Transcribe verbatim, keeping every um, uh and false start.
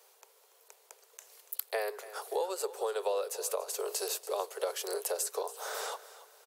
And what was the point of all that testosterone um, production in the testicle?